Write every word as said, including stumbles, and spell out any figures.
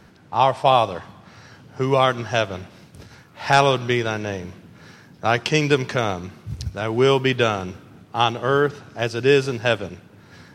Our Father, who art in heaven, hallowed be thy name. Thy kingdom come, thy will be done, on earth as it is in heaven.